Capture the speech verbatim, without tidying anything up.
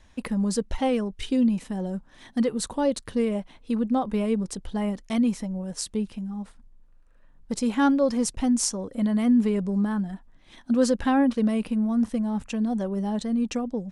Deacon was a pale, puny fellow, and it was quite clear he would not be able to play at anything worth speaking of. But he handled his pencil in an enviable manner, and was apparently making one thing after another without any trouble.